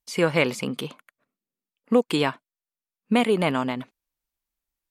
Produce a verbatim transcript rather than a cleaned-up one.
Sio Helsinki. Lukija Meri Nenonen.